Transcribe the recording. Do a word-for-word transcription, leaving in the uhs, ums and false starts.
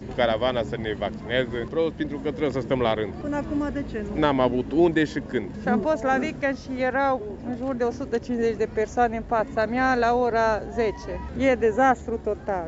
caravana să ne vaccineze, pentru că trebuie să stăm la rând. Până acum de ce nu? N-am avut unde și când. Și am fost la weekend și erau în jur de o sută cincizeci de persoane în fața mea la ora zece. E dezastru total.